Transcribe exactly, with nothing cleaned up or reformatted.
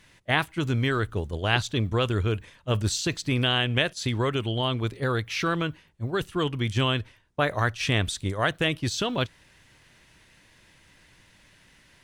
After the miracle, the lasting brotherhood of the sixty-nine Mets, he wrote it along with Eric Sherman, and we're thrilled to be joined by Art Shamsky. Art, thank you so much.